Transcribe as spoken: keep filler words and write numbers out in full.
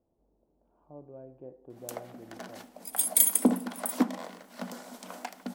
How do I get to Jalan Jelita?